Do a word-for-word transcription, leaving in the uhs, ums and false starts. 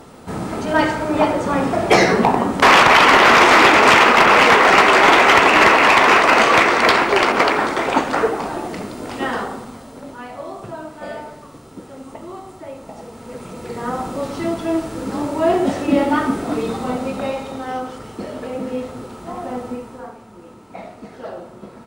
Would you like to come and get the time?